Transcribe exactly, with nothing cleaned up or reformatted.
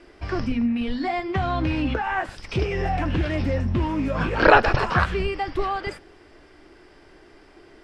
Dimmi le nomi. Best killer, campione del buio. Ratatata. Sfida il tuo destino.